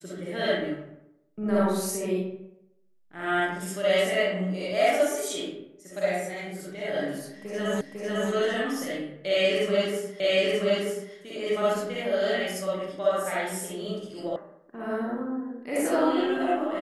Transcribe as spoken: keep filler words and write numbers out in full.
Subterrâneo? Não sei. Ah, se for essa, essa eu assisti. Se for essa, né, dos subterrâneos. Porque as duas eu já não sei. É, eles, eles, eles, eles, eles vão subterrâneos, sobre que pode sair sim, que o... Ah, esse eu não lembro.